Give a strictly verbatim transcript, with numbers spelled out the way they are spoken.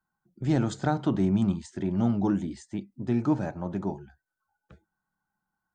Vi è lo strato dei ministri non gollisti del governo de Gaulle.